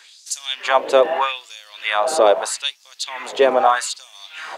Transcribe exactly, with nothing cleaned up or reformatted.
Time jumped up well there on the outside. Mistake by Tom's Gemini Star.